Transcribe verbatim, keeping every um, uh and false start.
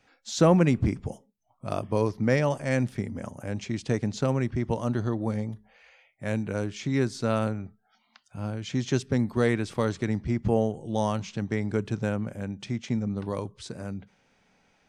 so many people, uh, both male and female, and she's taken so many people under her wing, and uh, she is uh, uh, she's just been great as far as getting people launched and being good to them and teaching them the ropes. And